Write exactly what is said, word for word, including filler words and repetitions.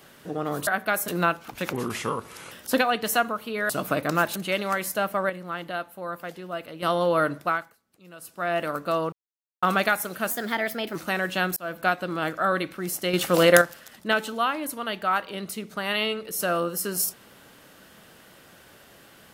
One orange. I've got some not particularly sure. So I got like December here. Stuff like I'm not some January stuff already lined up for if I do like a yellow or black, you know, spread or gold. Um, I got some custom headers made from Planner Gems, so I've got them already pre-staged for later. Now July is when I got into planning, so this is